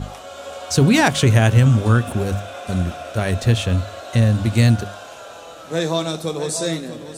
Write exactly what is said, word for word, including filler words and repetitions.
So we actually had him work with a dietitian and began to